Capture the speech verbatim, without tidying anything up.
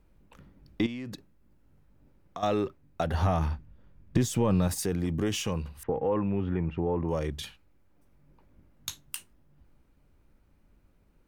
Eid al-Adha. This one a celebration for all Muslims worldwide.